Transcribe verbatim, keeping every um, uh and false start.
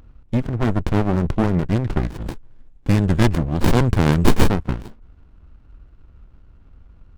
Even where the total employment increases, the individual sometimes suffers.